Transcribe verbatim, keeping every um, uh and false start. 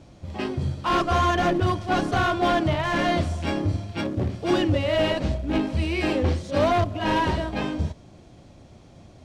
I gotta look for someone else who will make me feel so glad.